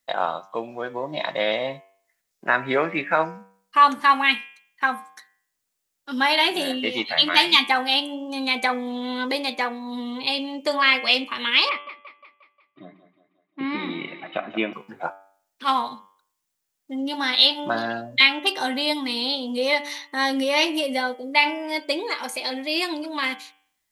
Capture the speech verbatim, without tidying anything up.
ở cùng với bố mẹ để làm hiếu gì không? Không, không anh, không. Mấy đấy thì, thì em thấy nhà chồng em, nhà chồng bên nhà chồng em tương lai của em thoải mái ạ. À. Ừ. Thì chọn riêng cũng được. Ồ. Nhưng mà em mà... đang thích ở riêng này, nghĩa à, nghĩa hiện giờ cũng đang tính là sẽ ở riêng, nhưng mà